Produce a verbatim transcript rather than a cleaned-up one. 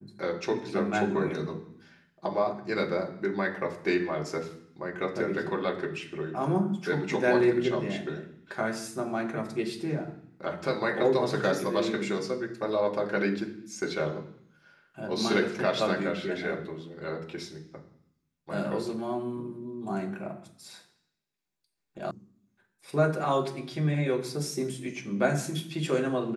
Evet, çok güzel, Mükemmel çok bir oyun. oynadım. Ama yine de bir Minecraft değil maalesef. Minecraft yani Tabii ki. rekorlar kırmış bir oyun. Ama Benim de çok çok vaktimi ilerleyebilirdi çalmış bir yani. oyun. Karşısına Minecraft geçti ya. Evet, tabii Minecraft olmasa Olmadık karşısında başka bir şey ilerleyebilirdi. olsa büyük ihtimalle Avatar Kare iki seçerdim. O Evet, Minecraft sürekli çok daha karşıdan büyük bir karşıya şey yani. yaptığımız oyun. Evet, kesinlikle. Ee, o Minecraft. zaman Minecraft. Ya. Flatout iki mi yoksa Sims üç mü? Ben Sims hiç oynamadım